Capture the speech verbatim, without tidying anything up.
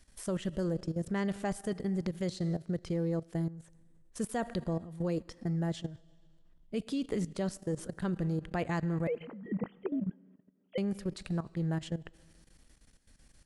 Sociability is manifested in the division of material things, susceptible of weight and measure. Equite is justice accompanied by admiration and esteem, things which cannot be measured.